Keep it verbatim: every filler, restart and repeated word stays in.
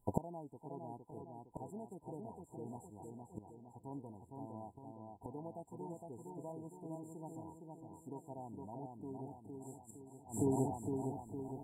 わからないところがあって、訪ねてくればわかりますが、ほとんどの人は、子供たち同士で宿題をしている姿を後ろから見守っている。